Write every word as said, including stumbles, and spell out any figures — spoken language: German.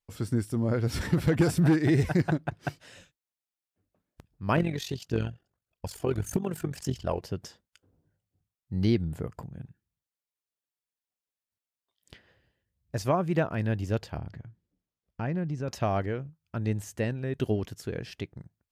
Fürs nächste Mal, das vergessen wir eh. Meine Geschichte aus Folge fünfundfünfzig lautet Nebenwirkungen. Es war wieder einer dieser Tage. Einer dieser Tage, an denen Stanley drohte zu ersticken.